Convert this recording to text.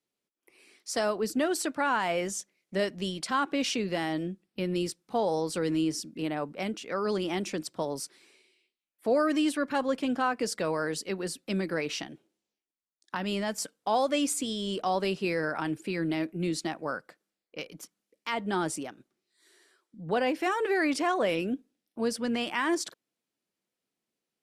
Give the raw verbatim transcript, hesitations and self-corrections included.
So it was no surprise that the top issue then in these polls, or in these, you know, ent- early entrance polls for these Republican caucus goers, it was immigration. I mean, that's all they see, all they hear on Fear no- News Network. It's ad nauseum. What I found very telling was when they asked